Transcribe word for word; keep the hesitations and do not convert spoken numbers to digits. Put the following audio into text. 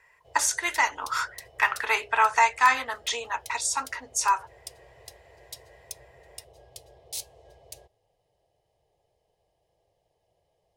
Ysgrifennwch gan greu brawddegau yn ymdrin â'r person cyntaf.